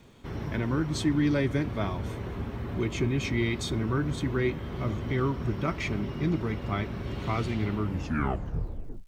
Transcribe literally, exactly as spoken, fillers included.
an emergency relay vent valve, which initiates an emergency rate of air reduction in the brake pipe, causing an emergency outcome.